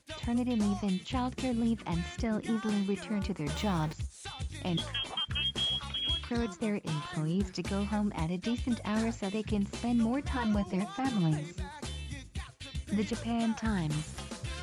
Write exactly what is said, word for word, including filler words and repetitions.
maternity leave and childcare leave and still easily return to their jobs. And encourage their employees to go home at a decent hour so they can spend more time with their families. The Japan Times.